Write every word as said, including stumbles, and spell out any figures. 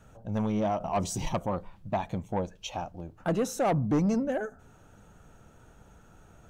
And then we uh, obviously have our back and forth chat loop. I just saw Bing in there.